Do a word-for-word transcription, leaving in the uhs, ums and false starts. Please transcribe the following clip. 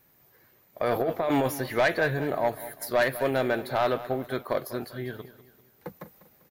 Europa muss sich weiterhin auf zwei fundamentale Punkte konzentrieren.